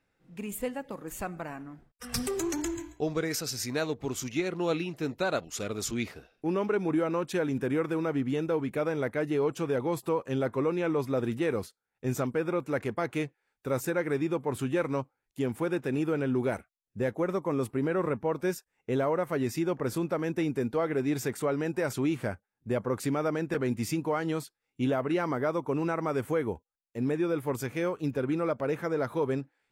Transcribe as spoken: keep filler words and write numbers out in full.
Griselda Torres Zambrano. Hombre es asesinado por su yerno al intentar abusar de su hija. Un hombre murió anoche al interior de una vivienda ubicada en la calle ocho de agosto, en la colonia Los Ladrilleros, en San Pedro Tlaquepaque, tras ser agredido por su yerno, quien fue detenido en el lugar. De acuerdo con los primeros reportes, el ahora fallecido presuntamente intentó agredir sexualmente a su hija, de aproximadamente veinticinco años, y la habría amagado con un arma de fuego. En medio del forcejeo intervino la pareja de la joven,